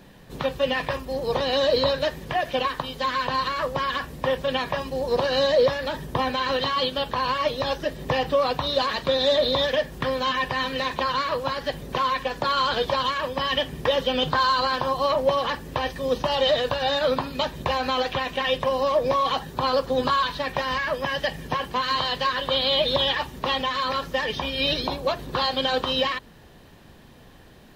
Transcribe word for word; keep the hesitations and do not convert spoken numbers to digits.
كفنا كمبورينا كراحي زهراوة كفنا كمبورينا ومولاي مقايس لتوقي عتير ما دام لك عوز ذاك صاجعوان يجم طاوانوه فسكو سربم لملك كيتوه ملكو ما شكاوز هرفا داري كنا وفسر شيء ومن وديع